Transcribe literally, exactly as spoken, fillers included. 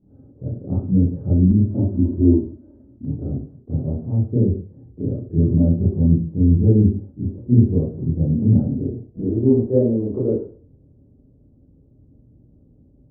dass Ahmed Khalil fassungslos, Mutters Tabat Faseh, der Bürgermeister von Sengel, ist besorgt um seine Gemeinde.